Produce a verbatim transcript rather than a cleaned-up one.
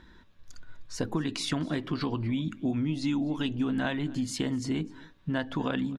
Sa collection est aujourd'hui au Museo Regionale di Scienze Naturali.